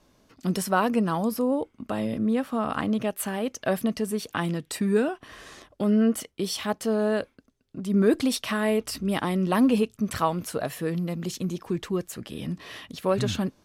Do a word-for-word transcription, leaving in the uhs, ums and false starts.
Und das war genauso. Bei mir vor einiger Zeit öffnete sich eine Tür und ich hatte die Möglichkeit, mir einen lang gehegten Traum zu erfüllen, nämlich in die Kultur zu gehen. Ich wollte hm. schon